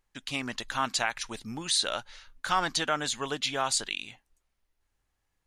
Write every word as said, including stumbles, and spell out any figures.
who came into contact with Musa commented on his religiosity.